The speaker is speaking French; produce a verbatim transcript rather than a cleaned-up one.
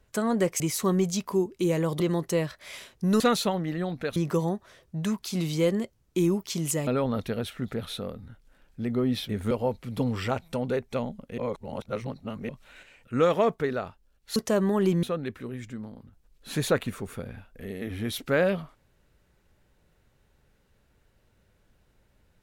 d'accès des soins médicaux et à l'ordre élémentaire. Nos cinq cents millions de personnes migrants, d'où qu'ils viennent et où qu'ils aillent. Alors n'intéresse plus personne. L'égoïsme et l'Europe dont j'attendais tant. Et oh, bon, mais l'Europe est là. Notamment les personnes les plus riches du monde. C'est ça qu'il faut faire. Et j'espère